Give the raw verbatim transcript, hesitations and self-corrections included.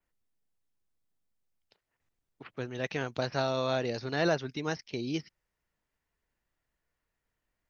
Uf, pues mira que me han pasado varias. Una de las últimas que hice